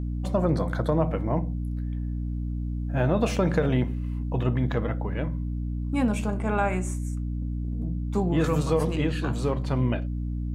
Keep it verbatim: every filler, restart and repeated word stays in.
Mocna wędzonka, to na pewno. No do szlenkerli odrobinkę brakuje. Nie no, szlenkerla jest dużo jest, wzor, jest wzorcem met.